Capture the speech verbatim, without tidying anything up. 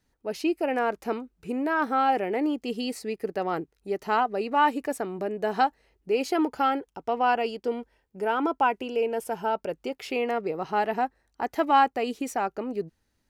वशीकरणार्थं भिन्नाः रणनीतीः स्वीकृतवान्, यथा वैवाहिकसम्बन्धः, देशमुखान् अपवारयितुं ग्रामपाटिलेन सह प्रत्यक्षेण व्यवहारः, अथवा तैः साकं युद्धम्।